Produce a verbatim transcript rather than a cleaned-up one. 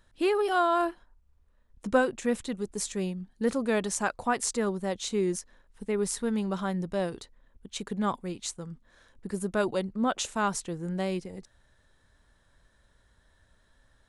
Here we are! The boat drifted with the stream. Little Gerda sat quite still without shoes, for they were swimming behind the boat, but she could not reach them, because the boat went much faster than they did.